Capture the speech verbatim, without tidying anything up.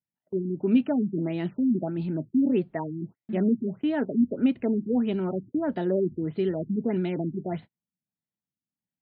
niin kuin mikä on se meidän suunta, mihin me pyritään, ja mitkä, sieltä, mitkä nyt ohjenuoret sieltä löytyy sille, että miten meidän pitäisi